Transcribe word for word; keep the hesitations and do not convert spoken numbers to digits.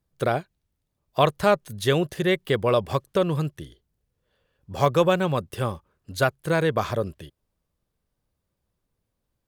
ତ୍ରା ଅର୍ଥାତ୍ ଯେଉଁଥିରେ କେବଳ ଭକ୍ତ ନୁହନ୍ତି, ଭଗବାନ ମଧ୍ୟ ଯାତ୍ରାରେ ବାହାରନ୍ତି ।